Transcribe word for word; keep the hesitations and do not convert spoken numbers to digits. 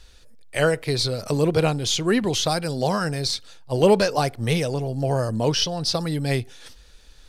Eric is a, a little bit on the cerebral side, and Lauren is a little bit like me, a little more emotional. And some of you may